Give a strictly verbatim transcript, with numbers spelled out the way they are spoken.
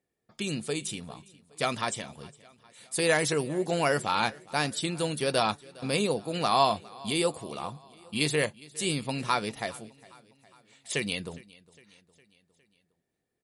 并非秦王，将他遣回。虽然是无功而返，但钦宗觉得没有功劳也有苦劳，于是晋封他为太傅。是年冬，